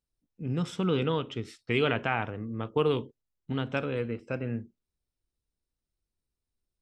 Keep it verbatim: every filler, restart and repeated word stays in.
no solo de noches, te digo a la tarde. Me acuerdo una tarde de estar en,